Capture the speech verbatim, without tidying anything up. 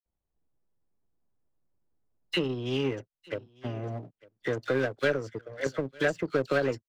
Sí, mm, yo estoy de acuerdo, pero es un clásico de toda la